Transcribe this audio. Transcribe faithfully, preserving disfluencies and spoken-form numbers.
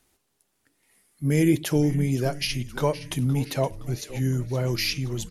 Mary told me that she'd got to meet up with you while she was back.